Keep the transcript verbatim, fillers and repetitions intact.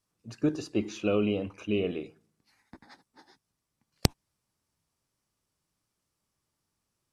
It's good to speak slowly and clearly.